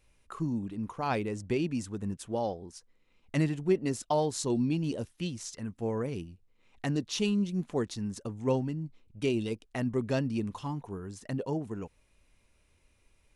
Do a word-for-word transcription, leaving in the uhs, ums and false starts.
cooed and cried as babies within its walls, and it had witnessed also many a feast and foray, and the changing fortunes of Roman, Gallic, and Burgundian conquerors and overlords.